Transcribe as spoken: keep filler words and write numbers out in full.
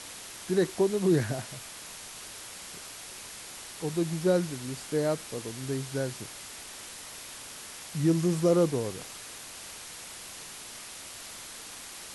Direkt konu bu ya. O da güzeldir. Listeye at bak, onu da izlersin. Yıldızlara doğru.